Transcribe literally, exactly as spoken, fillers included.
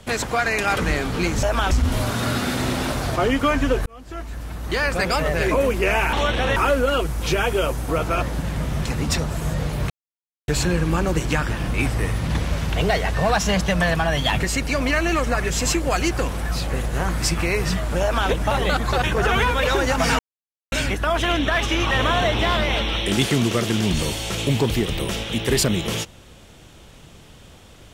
Square Garden, please. Are you going to the concert? Yes, the concert. Oh yeah, I love Jagger, brother. ¿Qué ha dicho? Es el hermano de Jagger, dice. Venga ya, ¿cómo va a ser este hombre el hermano de Jagger? Que sí, tío, mírale los labios, es igualito. Es verdad. Sí que es. Padre. Pues llama, llama, llama, llama. Estamos en un taxi, el hermano de Jagger. Elige un lugar del mundo, un concierto y tres amigos.